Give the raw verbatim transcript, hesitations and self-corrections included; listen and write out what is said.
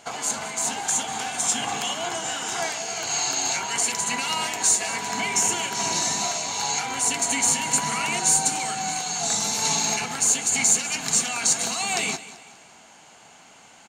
Sebastian Muller. Number sixty-nine, Shaq Mason. Number sixty-six, Brian Stewart. Number sixty-seven, Josh Klein.